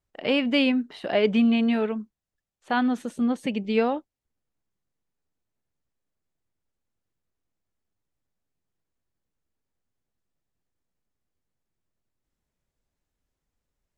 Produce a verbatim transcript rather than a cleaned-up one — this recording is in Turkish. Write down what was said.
Evdeyim, şu- e, dinleniyorum. Sen nasılsın? Nasıl gidiyor?